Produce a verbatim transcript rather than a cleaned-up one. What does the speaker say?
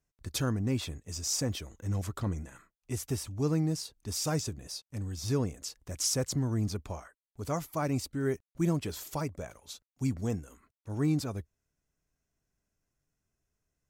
Determination is essential in overcoming them. It's this willingness, decisiveness, and resilience that sets Marines apart. With our fighting spirit, we don't just fight battles, we win them. Marines are the